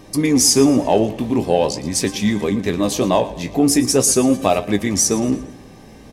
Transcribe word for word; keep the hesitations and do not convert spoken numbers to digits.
Menção ao Outubro Rosa, iniciativa internacional de conscientização para a prevenção